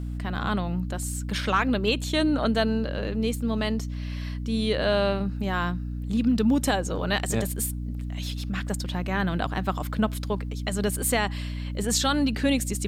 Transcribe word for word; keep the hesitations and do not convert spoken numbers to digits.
keine Ahnung, das geschlagene Mädchen und dann äh, im nächsten Moment die, äh, ja, liebende Mutter so, ne? Also ja. das ist, ich, ich mag das total gerne und auch einfach auf Knopfdruck. Ich, also das ist ja, es ist schon die Königsdisziplin